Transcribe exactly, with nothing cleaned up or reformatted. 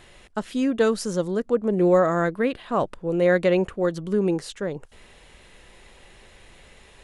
A few doses of liquid manure are a great help when they are getting towards blooming strength.